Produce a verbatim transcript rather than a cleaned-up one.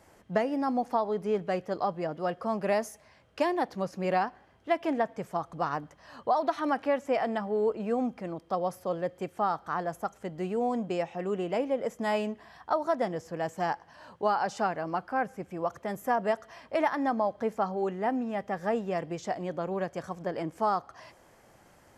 بين مفاوضي البيت الأبيض والكونغرس كانت مثمرة لكن لا اتفاق بعد. وأوضح ماكارثي أنه يمكن التوصل لاتفاق على سقف الديون بحلول ليل الاثنين أو غدا الثلاثاء. وأشار ماكارثي في وقت سابق إلى أن موقفه لم يتغير بشأن ضرورة خفض الإنفاق